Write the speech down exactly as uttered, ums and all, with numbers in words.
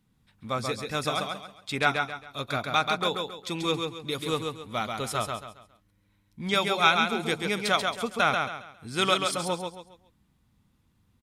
vào diện theo dõi, chỉ đạo ở cả ba cấp độ trung ương, địa phương và cơ sở. Nhiều vụ án vụ việc nghiêm trọng, phức tạp, dư luận xã hội